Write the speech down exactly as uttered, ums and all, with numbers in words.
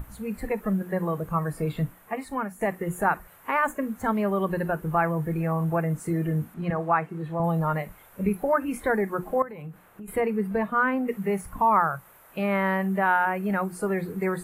So we took it from the middle of the conversation. I just want to set this up. I asked him to tell me a little bit about the viral video and what ensued and, you know, why he was rolling on it. And before he started recording, he said he was behind this car. And, uh, you know, so there's there was